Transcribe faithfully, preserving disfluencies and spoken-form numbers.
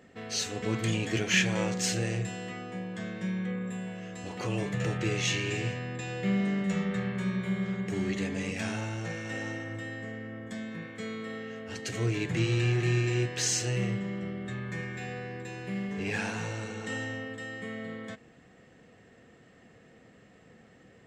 Svobodní grošáci okolo poběží, půjdeme já a tvoji bílí psy, já.